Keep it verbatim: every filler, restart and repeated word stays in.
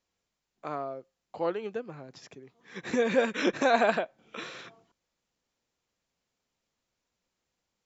Uh, Quarreling with them? Uh, just kidding.